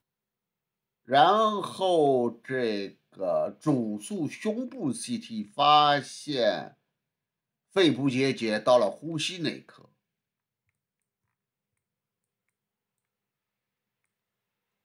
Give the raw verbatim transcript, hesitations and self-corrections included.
然后这个主诉胸部 C T 发现肺部结节到了呼吸内科。